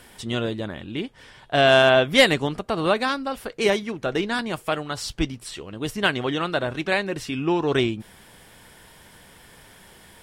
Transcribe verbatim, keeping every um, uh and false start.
Signore degli Anelli, uh, viene contattato da Gandalf e aiuta dei nani a fare una spedizione. Questi nani vogliono andare a riprendersi il loro regno.